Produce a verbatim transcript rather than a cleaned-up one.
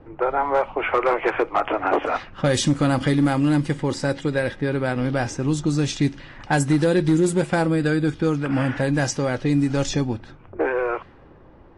دارم و خوشحالم که خدمتتون هستم. خواهش میکنم. خیلی ممنونم که فرصت رو در اختیار برنامه بحث روز گذاشتید. از دیدار دیروز بفرمایید آقای دکتر، مهمترین دستاوردهای این دیدار چه بود؟